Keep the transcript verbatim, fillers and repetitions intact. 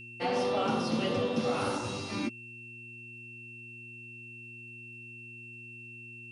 Xbox with a cross.